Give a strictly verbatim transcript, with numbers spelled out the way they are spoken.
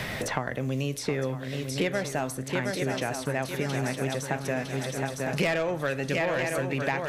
It's hard, and we need to give ourselves the time to adjust without feeling like we just have to get over the divorce and be back